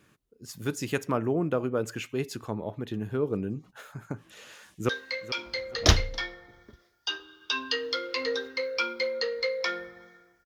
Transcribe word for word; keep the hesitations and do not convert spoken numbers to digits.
es wird sich jetzt mal lohnen, darüber ins Gespräch zu kommen, auch mit den Hörenden. so, so.